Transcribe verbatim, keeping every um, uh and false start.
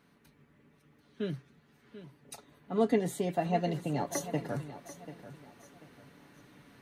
Hmm. I'm looking to see if I have anything else thicker.